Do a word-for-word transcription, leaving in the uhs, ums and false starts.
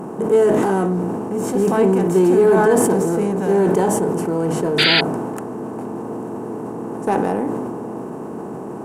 It, um, it's just like can, it's the too iridescent, to see the iridescence really shows up. Is that better?